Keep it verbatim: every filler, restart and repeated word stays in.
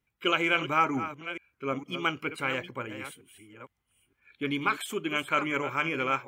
kelahiran baru dalam iman percaya kepada Yesus. Yang dimaksud dengan karunia rohani adalah